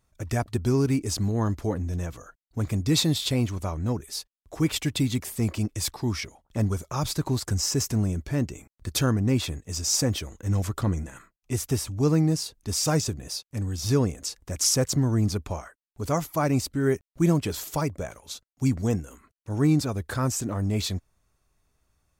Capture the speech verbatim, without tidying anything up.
Adaptability is more important than ever. When conditions change without notice, quick strategic thinking is crucial. And with obstacles consistently impending, determination is essential in overcoming them. It's this willingness, decisiveness, and resilience that sets Marines apart. With our fighting spirit, we don't just fight battles, we win them. Marines are the constant our nation